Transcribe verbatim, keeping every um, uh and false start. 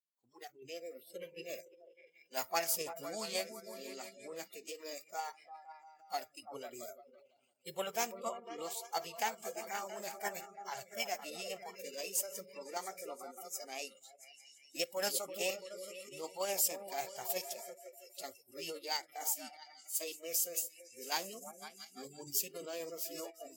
comunas mineras y regiones mineras, las cuales se distribuyen en las comunas que tienen esta particularidad. Y por lo tanto, los habitantes de cada una están a la espera que lleguen, porque de ahí se hacen programas que los benefician a ellos. Y es por eso que no puede ser que a esta fecha, transcurrido ya casi seis meses del año, los municipios no hayan recibido un